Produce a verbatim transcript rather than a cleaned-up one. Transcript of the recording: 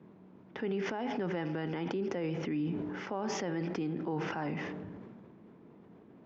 twenty-fifth November nineteen thirty-three, four seventeen oh five.